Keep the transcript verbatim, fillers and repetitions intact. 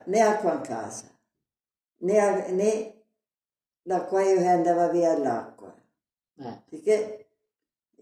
né acqua in casa, né, né l'acquaio che andava via l'acqua. Eh. Perché